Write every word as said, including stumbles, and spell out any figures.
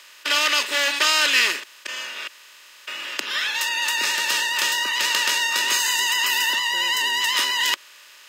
Naona kwa umbali.